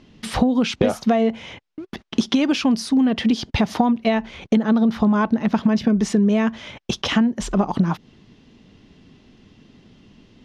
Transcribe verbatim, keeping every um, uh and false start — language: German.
euphorisch bist, ja. weil ich gebe schon zu, natürlich performt er in anderen Formaten einfach manchmal ein bisschen mehr. Ich kann es aber auch nachvollziehen.